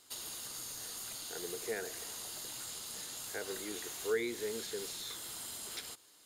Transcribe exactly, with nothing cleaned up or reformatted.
I'm a mechanic. Haven't used the phrasing since